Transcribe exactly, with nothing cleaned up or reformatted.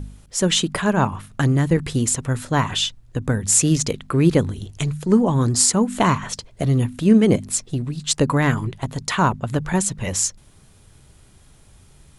So she cut off another piece of her flesh. The bird seized it greedily and flew on so fast that in a few minutes he reached the ground at the top of the precipice.